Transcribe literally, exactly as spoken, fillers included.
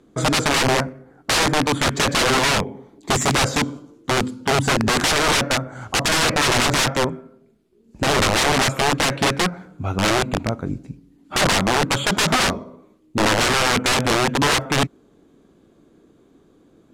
तो स्वेच्छा चले हो, किसी का सुख तो तुमसे देखा नहीं जाता, अपने अपने होना चाहते हो। नहीं, रावण वास्तव में क्या किया था, भगवान ने कृपा करी थी। हाँ, रावण ने पश्चात था, भगवान ने बताया आपके